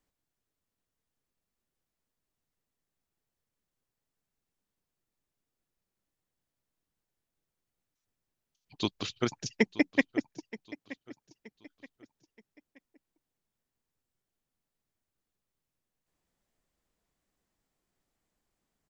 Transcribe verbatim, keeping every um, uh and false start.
Tuttu fırtı. Tuttu fırtı. Tuttu fırtı.